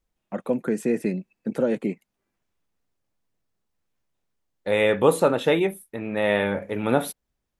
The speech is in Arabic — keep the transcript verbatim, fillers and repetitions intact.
ارقام قياسيه تاني، انت رايك ايه؟ آه، بص انا شايف ان آه، المنافسه